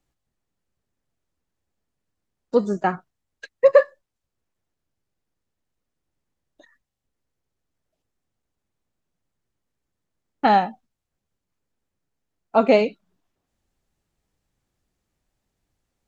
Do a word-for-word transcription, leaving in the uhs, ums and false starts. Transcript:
不知道。嗯，OK。